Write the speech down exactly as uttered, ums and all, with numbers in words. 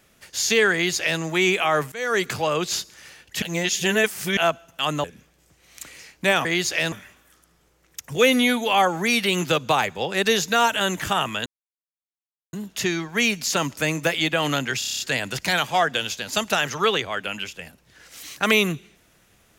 series, and we are very close to up on the now. And when you are reading the Bible, it is not uncommon to read something that you don't understand. It's kind of hard to understand. Sometimes really hard to understand. I mean,